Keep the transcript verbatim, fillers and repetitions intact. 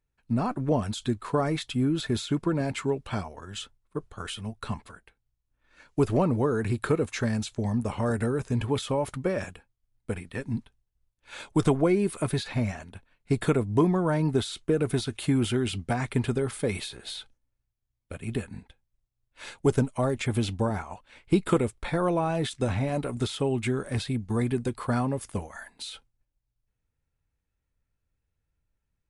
Not once did Christ use his supernatural powers for personal comfort. With one word, he could have transformed the hard earth into a soft bed, but he didn't. With a wave of his hand, he could have boomeranged the spit of his accusers back into their faces, but he didn't. With an arch of his brow, he could have paralyzed the hand of the soldier as he braided the crown of thorns.